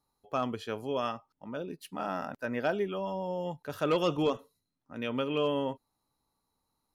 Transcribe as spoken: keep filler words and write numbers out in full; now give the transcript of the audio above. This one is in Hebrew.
פעם בשבוע, אומר לי, תשמע, אתה נראה לי לא, ככה לא רגוע. אני אומר לו,